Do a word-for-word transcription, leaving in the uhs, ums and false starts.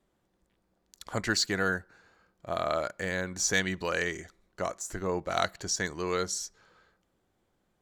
Hunter Skinner uh, and Sammy Blais got to go back to Saint Louis.